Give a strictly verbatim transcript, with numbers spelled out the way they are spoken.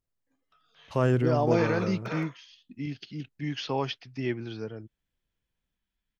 Ve Tyrion da ama var herhalde ilk abi. büyük ilk ilk büyük savaştı diyebiliriz herhalde.